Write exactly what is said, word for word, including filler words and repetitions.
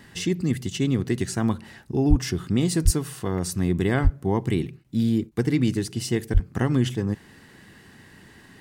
считанные в течение вот этих самых лучших месяцев с ноября по апрель. И потребительский сектор, промышленный,